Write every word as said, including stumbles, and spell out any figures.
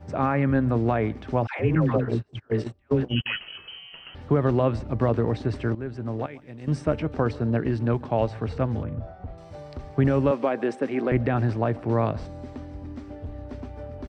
I am in the light, while hating a brother or sister is still in the light. Whoever loves a brother or sister lives in the light, and in such a person there is no cause for stumbling. We know love by this, that he laid down his life for us.